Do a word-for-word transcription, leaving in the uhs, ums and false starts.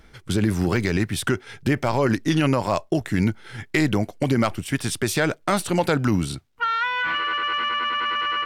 Vous allez vous régaler puisque des paroles, il n'y en aura aucune. Et donc, on démarre tout de suite, c'est spécial Instrumental Blues.